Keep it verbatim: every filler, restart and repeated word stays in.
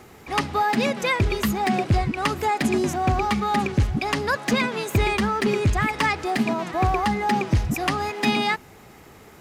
Nobody tell me say they no get is over. They no tell me say no be tiger dey for bolo. So when they